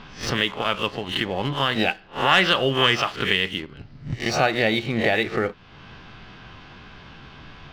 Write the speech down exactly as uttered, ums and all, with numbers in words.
to make whatever the fuck you want. Like, yeah. Why does it always have to be a human? It's like, yeah, you can get it for